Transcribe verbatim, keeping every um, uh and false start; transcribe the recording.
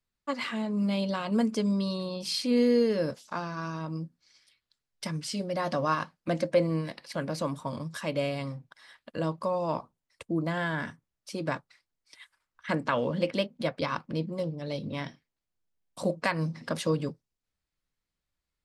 ถ้าทานในร้านมันจะมีชื่อ อ่า จำชื่อไม่ได้ แต่ว่ามันจะเป็นส่วนผสมของไข่แดง แล้วก็ทูนาที่แบบหั่นเต๋าเล็ก ๆ หยาบ ๆ นิดหนึ่ง อะไรอย่างเงี้ย คลุกกันกับโชยุ